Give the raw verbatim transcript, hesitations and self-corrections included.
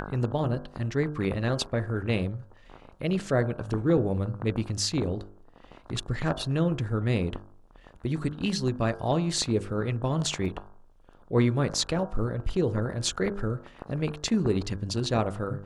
In the bonnet and drapery announced by her name, any fragment of the real woman may be concealed, is perhaps known to her maid, but you could easily buy all you see of her in Bond Street. Or you might scalp her and peel her and scrape her and make two Lady Tippinses out of her